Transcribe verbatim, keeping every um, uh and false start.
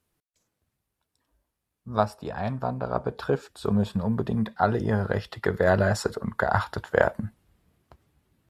Was die Einwanderer betrifft, so müssen unbedingt alle ihre Rechte gewährleistet und geachtet werden.